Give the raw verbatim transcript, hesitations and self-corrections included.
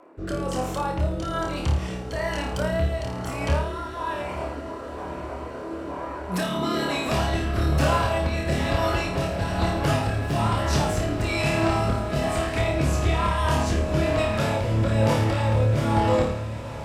Cosa fai domani? Te ne pentirai. Domani voglio incontrare i miei demoni, guardarli ancora in faccia, sentire la loro pesa che mi schiaccia. Quindi bevo, bevo, bevo e bevo.